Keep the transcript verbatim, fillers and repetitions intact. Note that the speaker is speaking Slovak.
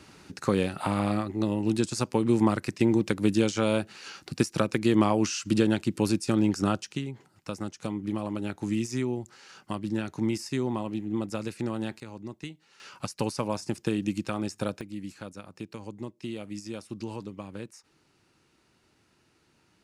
je. A no, ľudia, čo sa pohybujú v marketingu, tak vedia, že do tej stratégie má už byť aj nejaký pozicioning značky. Tá značka by mala mať nejakú víziu, mala byť nejakú misiu, mala by mať zadefinované nejaké hodnoty a z toho sa vlastne v tej digitálnej stratégii vychádza. A tieto hodnoty a vízia sú dlhodobá vec.